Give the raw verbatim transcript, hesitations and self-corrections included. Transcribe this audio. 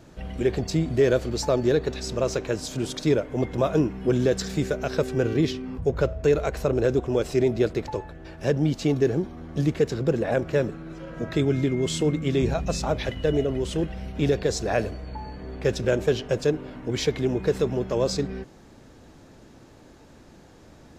الا كنتي دايرها في البسطام ديالك كتحس براسك هز فلوس كثيره ومطمئن، ولات خفيفه اخف من الريش وكطير اكثر من هذوك المؤثرين ديال تيك توك. هاد مئتين درهم اللي كتغبر العام كامل، وكيولي الوصول اليها اصعب حتى من الوصول الى كاس العالم. كتبان فجاه وبشكل مكثف متواصل.